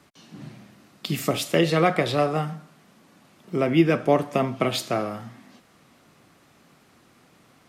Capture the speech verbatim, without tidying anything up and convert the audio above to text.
Qui festeja la casada, la vida porta emprestada.